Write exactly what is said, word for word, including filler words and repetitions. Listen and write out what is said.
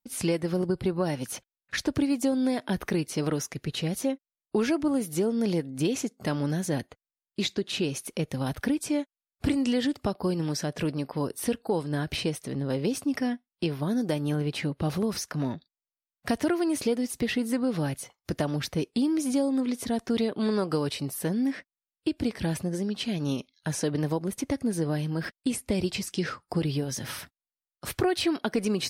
Следовало бы прибавить, что приведенное открытие в русской печати уже было сделано лет десять тому назад, и что честь этого открытия принадлежит покойному сотруднику церковно-общественного вестника Ивану Даниловичу Павловскому, которого не следует спешить забывать, потому что им сделано в литературе много очень ценных и прекрасных замечаний, особенно в области так называемых исторических курьезов. Впрочем, академическую